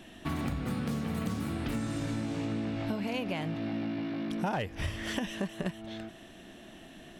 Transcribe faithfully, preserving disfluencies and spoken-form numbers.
Oh, hey again. Hi.